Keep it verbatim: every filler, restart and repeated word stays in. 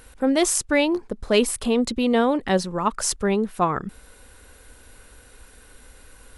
From this spring, the place came to be known as Rock Spring Farm.